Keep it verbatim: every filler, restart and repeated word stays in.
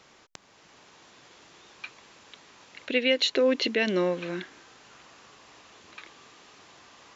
привет, что у тебя нового?